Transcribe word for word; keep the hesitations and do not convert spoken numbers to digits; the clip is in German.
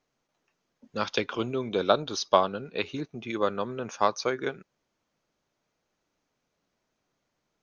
Nach der Gründung der Landesbahnen erhielten die übernommenen Fahrzeuge